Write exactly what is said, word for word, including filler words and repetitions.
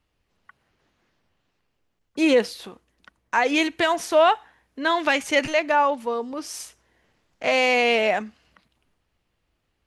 Isso. Aí ele pensou, não vai ser legal, vamos, é,